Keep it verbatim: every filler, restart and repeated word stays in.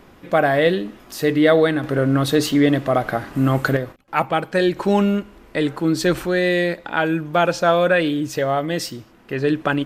Para él sería buena, pero no sé si viene para acá, no creo. Aparte el Kun, el Kun se fue al Barça ahora y se va a Messi, que es el panita.